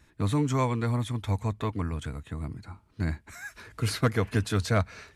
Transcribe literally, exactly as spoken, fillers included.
여성 조합원들의 환호성은 더 컸던 걸로 제가 기억합니다. 네. 그럴 수밖에 없겠죠. 자,